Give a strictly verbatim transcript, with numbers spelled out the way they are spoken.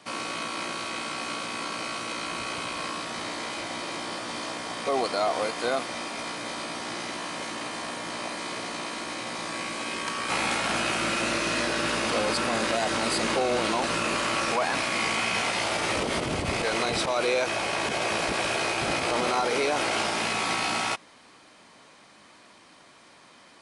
Throw it out right there. So it's coming back nice and cool, you know, wet. Get a nice hot air coming out of here.